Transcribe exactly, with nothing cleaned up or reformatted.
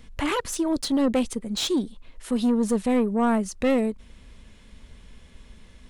Perhaps he ought to know better than she, for he was a very wise bird.